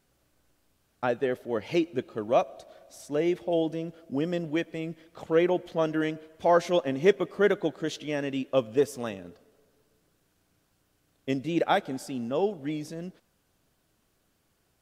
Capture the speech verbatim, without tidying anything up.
I therefore hate the corrupt, slave-holding, women-whipping, cradle-plundering, partial, and hypocritical Christianity of this land. Indeed, I can see no reason